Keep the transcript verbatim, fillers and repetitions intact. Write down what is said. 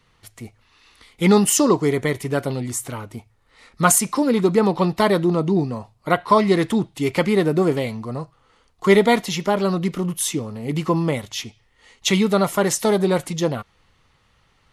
E non solo quei reperti datano gli strati, ma siccome li dobbiamo contare ad uno ad uno, raccogliere tutti e capire da dove vengono, quei reperti ci parlano di produzione e di commerci, ci aiutano a fare storia dell'artigianato.